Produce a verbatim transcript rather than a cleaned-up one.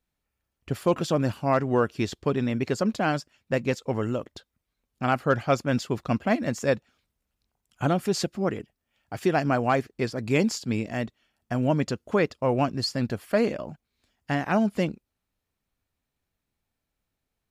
to focus on the hard work he's putting in, because sometimes that gets overlooked. And I've heard husbands who've complained and said, I don't feel supported. I feel like my wife is against me and, and want me to quit or want this thing to fail. And I don't think